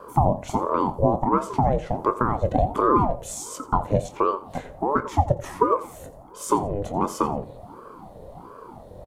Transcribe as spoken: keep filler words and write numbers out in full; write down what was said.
for time or the restoration provided a glimpse of history, much of the truth seemed missing.